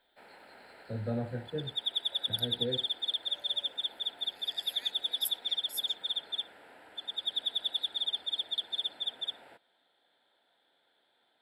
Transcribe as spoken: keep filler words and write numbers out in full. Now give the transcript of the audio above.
طب ده انا فاكر ده حاجه كويسه.